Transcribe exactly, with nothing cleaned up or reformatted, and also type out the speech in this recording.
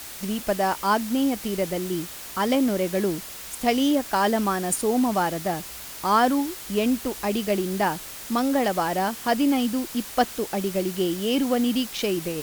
ದ್ವೀಪದ ಆಗ್ನೇಯ ತೀರದಲ್ಲಿ ಅಲೆನೊರೆಗಳು ಸ್ಥಳೀಯ ಕಾಲಮಾನ ಸೋಮವಾರದ ಆರು-ಎಂಟು ಅಡಿಗಳಿಂದ ಮಂಗಳವಾರ ಹದಿನೈದು-ಇಪ್ಪತ್ತು ಅಡಿಗಳಿಗೆ ಏರುವ ನಿರೀಕ್ಷೆಯಿದೆ.